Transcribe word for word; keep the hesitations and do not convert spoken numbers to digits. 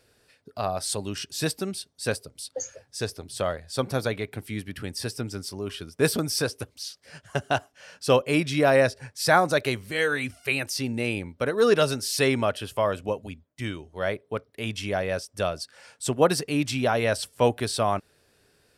uh, solution systems, systems, systems. Sorry. Sometimes I get confused between systems and solutions. This one's systems. So A G I S sounds like a very fancy name, but it really doesn't say much as far as what we do, right? What A G I S does. So what does A G I S focus on?